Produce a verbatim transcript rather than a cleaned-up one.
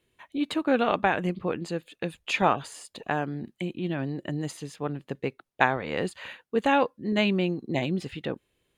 You talk a lot about the importance of of trust, um, y you know, and and this is one of the big barriers. Without naming names, if you don't